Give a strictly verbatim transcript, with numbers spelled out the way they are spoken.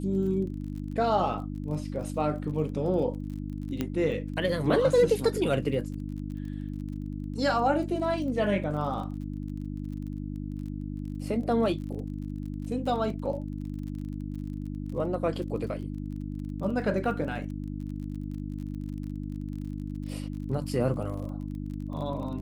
かもしくはスパークボルトを入れて、あれなんか真ん中だけふたつに割れてるやつ？いや割れてないんじゃないかな。先端はいっこ？先端はいっこ。真ん中は結構でかい？真ん中でかくない。ナッチであるかな。あー